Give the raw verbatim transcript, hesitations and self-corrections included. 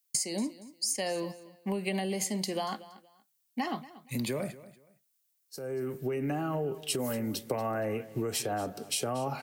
assume. So we're going to listen to that now. Enjoy. So we're now joined by Rushab Shah,